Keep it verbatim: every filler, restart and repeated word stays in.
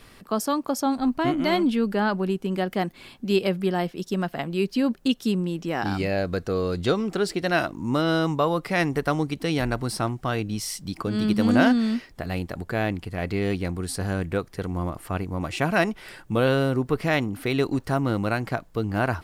kosong kosong empat mm-hmm. dan juga boleh tinggalkan di F B Live IKIM F M, di YouTube IKIM Media. Ya, betul. Jom terus kita nak membawakan tetamu kita yang dah pun sampai di di konti mm-hmm. kita Mona. Tak lain tak bukan, kita ada yang berusaha Doktor Muhammad Farid Muhammad Syahran, merupakan fellow utama merangkap pengarah